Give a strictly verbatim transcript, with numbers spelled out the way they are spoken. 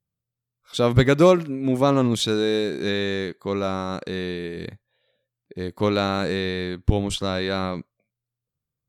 עכשיו, בגדול, מובן לנו שכל ה... כל הפרומו שלה היה